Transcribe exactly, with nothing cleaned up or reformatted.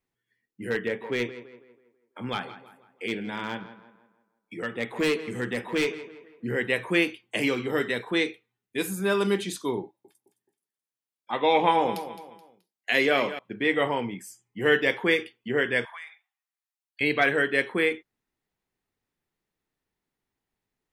You heard that quick? I'm like eight or nine. You heard that quick? You heard that quick? You heard that quick? Hey, yo, you heard that quick? This is an elementary school. I go home. Hey, yo, the bigger homies. You heard that quick? You heard that quick? Anybody heard that quick?